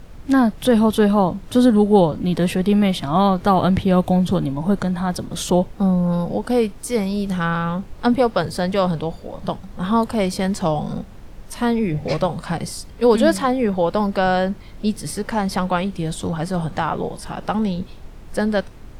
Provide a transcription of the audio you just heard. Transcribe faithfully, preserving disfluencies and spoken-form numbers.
那最后最后就是如果你的学弟妹想要到 N P O 工作，你们会跟他怎么说？嗯，我可以建议他 N P O 本身就有很多活动，然后可以先从参与活动开始，因为我觉得参与活动跟你只是看相关议题的书还是有很大的落差。当你真的